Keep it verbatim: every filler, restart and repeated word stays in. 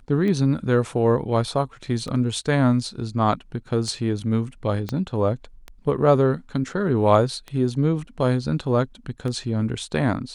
The reason, therefore, why Socrates understands is not because he is moved by his intellect, but rather, contrariwise, he is moved by his intellect because he understands.